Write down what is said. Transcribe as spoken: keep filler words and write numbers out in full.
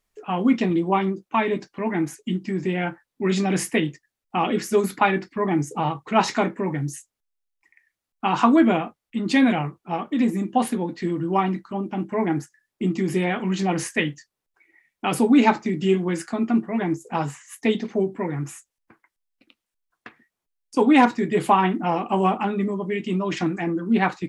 uh, we can rewind pilot programs into their original state uh, if those pilot programs are classical programs. Uh, however, in general, uh, it is impossible to rewind quantum programs into their original state. Uh, so we have to deal with quantum programs as stateful programs. So we have to define uh, our unremovability notion, and we have to